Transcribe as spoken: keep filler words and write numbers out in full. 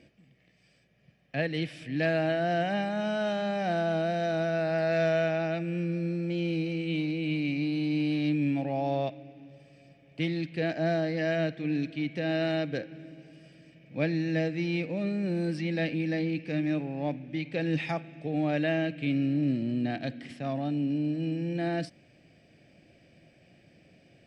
ألف لام ميم را تلك آيات الكتاب والذي أنزل إليك من ربك الحق ولكن أكثر الناس